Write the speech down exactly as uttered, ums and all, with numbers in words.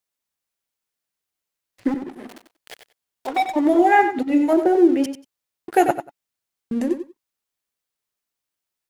Hı hı. Ama tam olarak duymadığım bir bu kadar.